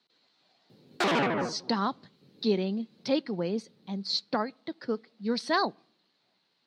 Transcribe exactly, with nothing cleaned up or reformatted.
Stop getting takeaways and start to cook yourself.